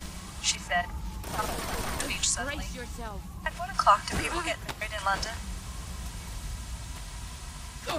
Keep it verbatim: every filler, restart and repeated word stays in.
she said, on the beach suddenly. Brace yourself. At what o'clock do people get married in London?